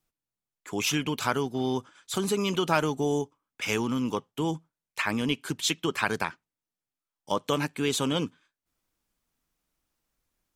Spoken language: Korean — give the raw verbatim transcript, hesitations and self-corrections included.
교실도 다르고 선생님도 다르고 배우는 것도 당연히 급식도 다르다. 어떤 학교에서는